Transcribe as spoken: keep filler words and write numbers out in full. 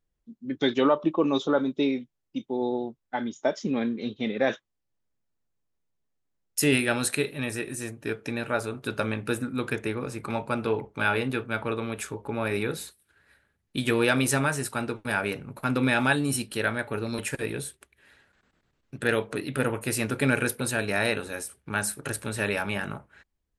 Pues yo lo aplico no solamente tipo amistad, sino en, en general. Sí, digamos que en ese sentido tienes razón. Yo también, pues lo que te digo, así como cuando me va bien, yo me acuerdo mucho como de Dios. Y yo voy a misa más es cuando me va bien. Cuando me va mal, ni siquiera me acuerdo mucho de Dios. Pero, pues, y- pero porque siento que no es responsabilidad de él, o sea, es más responsabilidad mía, ¿no?